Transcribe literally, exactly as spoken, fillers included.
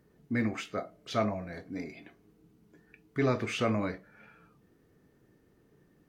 minusta sanoneet niin. Pilatus sanoi,